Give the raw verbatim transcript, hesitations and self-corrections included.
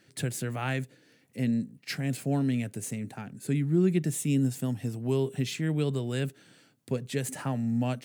to survive and transforming at the same time. So you really get to see in this film his will, his sheer will to live, but just how much